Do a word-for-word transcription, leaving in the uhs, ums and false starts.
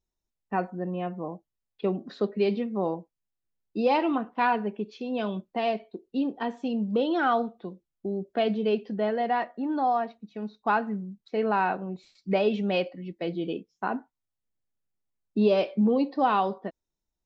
casa da minha avó, que eu sou cria de vó. E era uma casa que tinha um teto, assim, bem alto. O pé direito dela era enorme, que tinha uns quase, sei lá, uns dez metros de pé direito, sabe? E é muito alta.